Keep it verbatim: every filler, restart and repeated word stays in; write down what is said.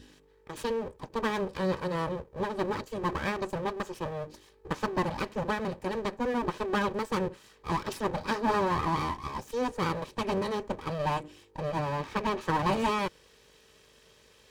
عشان طبعا انا انا معظم وقتي ببقى قاعده في المطبخ عشان بحضر الاكل وبعمل الكلام ده كله. بحب اقعد مثلا اشرب القهوه واسير، فمحتاجه ان انا تبقى الحاجه اللي حواليا